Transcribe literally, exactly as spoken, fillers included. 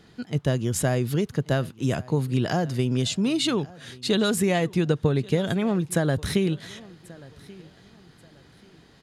את הגרסה העברית כתב יעקב גלעד, ואם יש מישהו שלא זיהה את יהודה פוליקר, אני ממליצה להתחיל